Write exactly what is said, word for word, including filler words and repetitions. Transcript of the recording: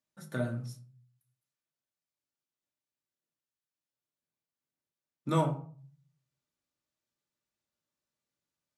trans. No,